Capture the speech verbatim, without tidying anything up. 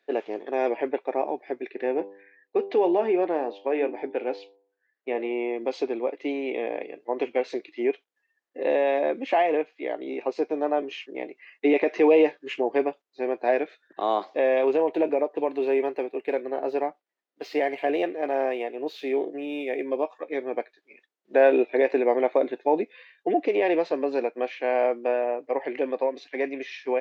قُلت لك يعني أنا باحب القراءة وباحب الكتابة، كنت والله وأنا صغير باحب الرسم، يعني بس دلوقتي آآ يعني ما عُدتش بارسم كتير، آآ مش عارف يعني حسّيت إن أنا مش يعني هي كانت هواية مش موهبة زي ما أنت عارف، آه. آآ وزي ما قُلت لك جرّبت برضه زي ما أنت بتقول كده إن أنا أزرع، بس يعني حاليًا أنا يعني نُص يومي يا إمّا باقرأ يا إمّا باكتب يعني، ده الحاجات اللي باعملها في وقت الفاضي، وممكن يعني مثلًا بانزل أتمشّى، ب باروح الgym طبعًا بس الحاجات دي مش هواية.